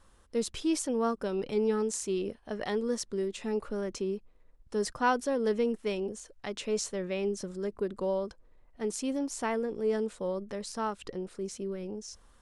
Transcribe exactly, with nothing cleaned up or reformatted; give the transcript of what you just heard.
There's peace and welcome in yon sea of endless blue tranquility. Those clouds are living things. I trace their veins of liquid gold and see them silently unfold their soft and fleecy wings.